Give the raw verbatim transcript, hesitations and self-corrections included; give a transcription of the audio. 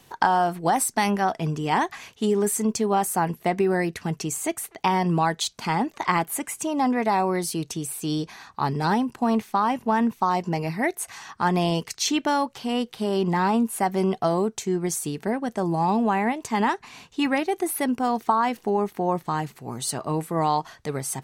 of West Bengal, India. He listened to us on February twenty-sixth and March tenth at sixteen hundred hours U T C on nine point five one five megahertz on a Chibo K K nine seven zero two receiver with a long wire antenna. He rated the SINPO five four four five four, so overall the reception